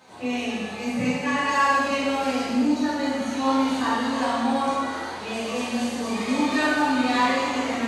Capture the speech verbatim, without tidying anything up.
que está lleno de muchas bendiciones, salud, amor, eh, en nuestros núcleos familiares que tenemos.